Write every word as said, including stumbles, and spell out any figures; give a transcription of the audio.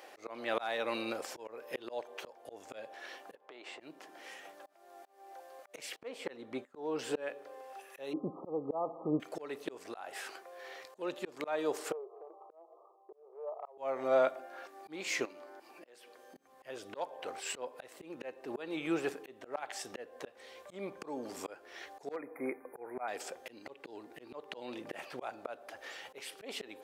Romia iron for a lot of uh, patients, especially because uh, it regards with quality of life. Quality of life of our uh, mission as, as doctors. So I think that when you use drugs that improve quality of life, and not, all, and not only that one, but especially